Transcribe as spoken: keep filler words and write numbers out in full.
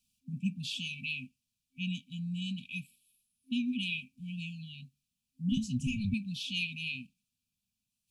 when people shout out. And, and then I figured out early on, most of the time when people shout out,